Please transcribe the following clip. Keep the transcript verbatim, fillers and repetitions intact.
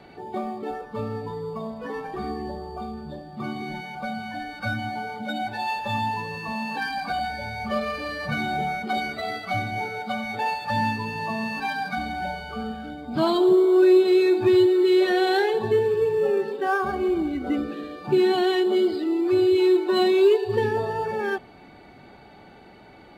يا نجمي بيتا